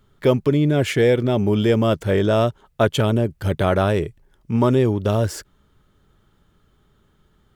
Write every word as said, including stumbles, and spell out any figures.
કંપનીના શેરના મૂલ્યમાં થયેલા અચાનક ઘટાડાએ મને ઉદાસ